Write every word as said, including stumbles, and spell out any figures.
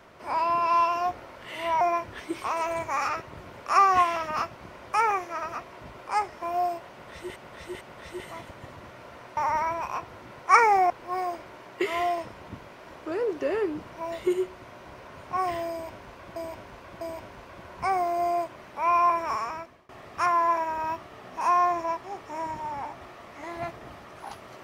Well done.